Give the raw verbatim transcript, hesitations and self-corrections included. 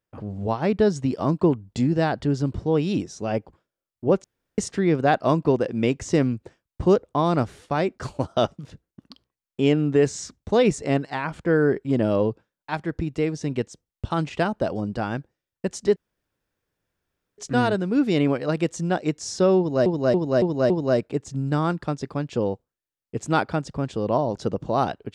why does the uncle do that to his employees? Like, what's the history of that uncle that makes him put on a fight club in this place? And after, you know, after Pete Davidson gets punched out that one time, it's it's not mm. in the movie anymore. Like, it's not. It's so like like like like like it's non-consequential. It's not consequential at all to the plot, which